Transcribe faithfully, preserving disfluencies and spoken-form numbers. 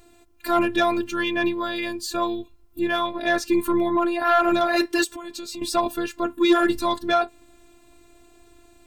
kind of down the drain anyway, and so, you know, asking for more money, I don't know, at this point it just seems selfish, but we already talked about